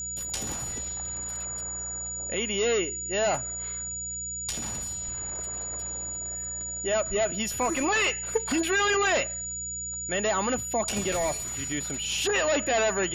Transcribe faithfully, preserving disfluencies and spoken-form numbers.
eighty-eight, yeah. Yep, yep, he's fucking lit! He's really lit! Mende, I'm gonna fucking get off if you do some shit like that ever again.